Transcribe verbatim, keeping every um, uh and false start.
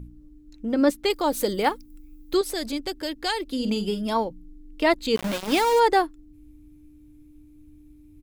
नमस्ते कौसल्या, तुस अजें तक्कर घर की नेईं गेइयां ओ? क्या चिर नेईं ऐ होआ दा?